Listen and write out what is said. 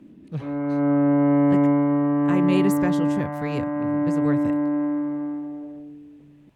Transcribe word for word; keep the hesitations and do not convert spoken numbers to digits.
Like, I made a special trip for you. Is it worth it?